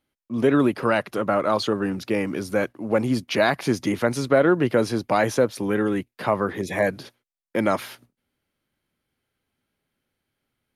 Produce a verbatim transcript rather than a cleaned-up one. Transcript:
literally correct about Alstrovium's game is that when he's jacked, his defense is better because his biceps literally cover his head enough.